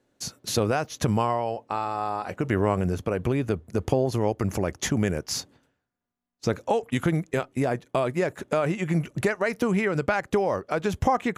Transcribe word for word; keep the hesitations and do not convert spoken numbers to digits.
So that's tomorrow. Uh, I could be wrong in this, but I believe the, the polls are open for like two minutes. It's like, oh, you couldn't, uh, yeah, uh, yeah, uh, you can get right through here in the back door. Uh, just park your